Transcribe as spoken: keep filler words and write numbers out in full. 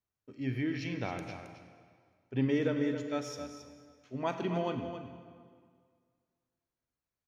e virgindade. Primeira meditação: o matrimônio.